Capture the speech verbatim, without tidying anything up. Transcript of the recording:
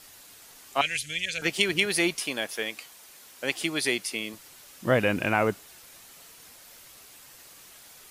Andres Munoz, I think he he was eighteen. I think, I think he was eighteen. Right, and and I would.